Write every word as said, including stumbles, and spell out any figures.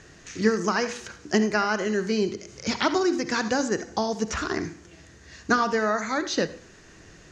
your life and God intervened. I believe that God does it all the time. Now, there are hardships.